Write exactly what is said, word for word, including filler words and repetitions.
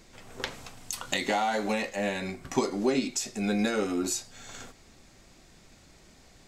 a guy went and put weight in the nose